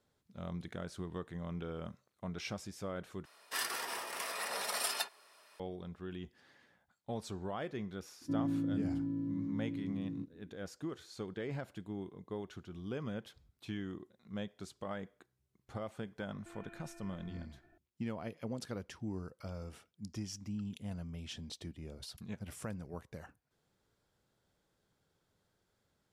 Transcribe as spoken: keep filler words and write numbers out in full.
um, the guys who are working on the on the chassis side for and really also writing this stuff and yeah. making it as good. So they have to go go to the limit to make this bike perfect then for the customer in the mm. end. You know, I, I once got a tour of Disney Animation Studios. Yeah. I had a friend that worked there.